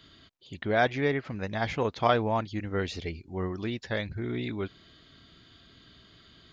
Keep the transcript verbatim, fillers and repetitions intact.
He graduated from the National Taiwan University, where Lee Teng-hui was.